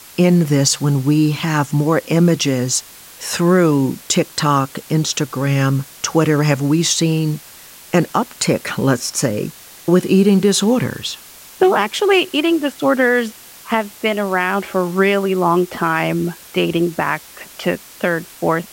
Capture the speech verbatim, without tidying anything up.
in this when we have more images through TikTok, Instagram, Twitter? Have we seen an uptick, let's say, with eating disorders? So actually, eating disorders have been around for a really long time, dating back to third, fourth